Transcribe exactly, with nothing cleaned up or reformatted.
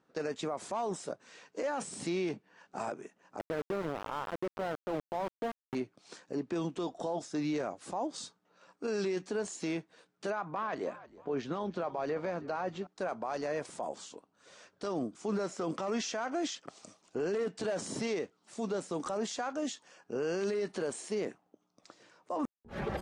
alternativa falsa é a C. A, a, a declaração falsa é a C. Ele perguntou qual seria falsa? Letra C. Trabalha, pois não trabalha é verdade, trabalha é falso. Então, Fundação Carlos Chagas, letra C. Fundação Carlos Chagas, letra C.